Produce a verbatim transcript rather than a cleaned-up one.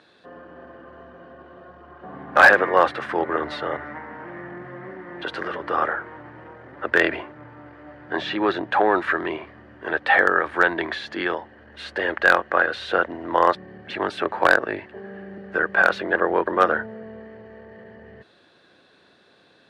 I haven't lost a full-grown son. Just a little daughter. A baby. And she wasn't torn from me in a terror of rending steel, stamped out by a sudden monster. She went so quietly that her passing never woke her mother.